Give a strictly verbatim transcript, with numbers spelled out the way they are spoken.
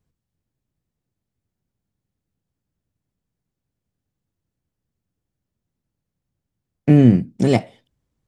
อืมนั่นแหละ